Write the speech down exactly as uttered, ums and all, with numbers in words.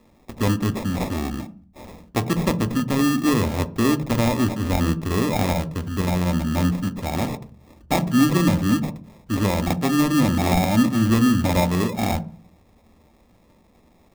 tento číslům. Pokud se počítají i lhůty, které už zanikly, ale těch byla jen menší část, pak můžeme říct, že na poměrně malém území Moravy a